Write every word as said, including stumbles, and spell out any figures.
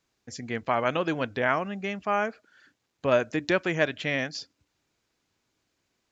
It's in game five. I know they went down in game five, but they definitely had a chance.